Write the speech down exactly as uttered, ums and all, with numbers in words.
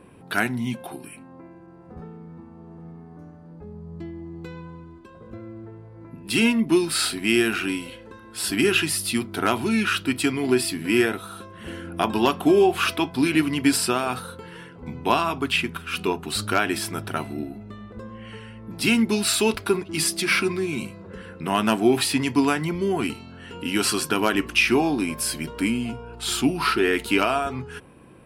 Канікули. День был свежий, свежестью травы, что тянулась вверх, облаков, что плыли в небесах, бабочек, что опускались на траву. День был соткан из тишины, но она вовсе не была немой. Ее создавали пчелы и цветы, суша и океан,